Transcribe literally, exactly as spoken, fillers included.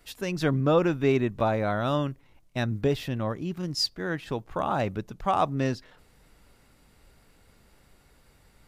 things are motivated by our own ambition or even spiritual pride. But the problem is